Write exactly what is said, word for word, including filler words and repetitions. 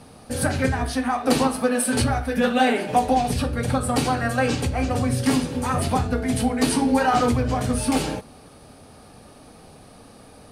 Second option, hop the bus, but it's a traffic delay. My balls tripping cause I'm running late. Ain't no excuse, I was about to be twenty-two without a whip I could shoot.